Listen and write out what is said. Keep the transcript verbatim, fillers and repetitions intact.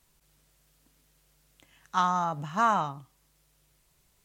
आभा